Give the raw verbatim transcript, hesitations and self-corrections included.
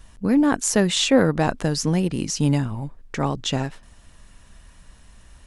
"We're not so sure about those ladies, you know," drawled Jeff.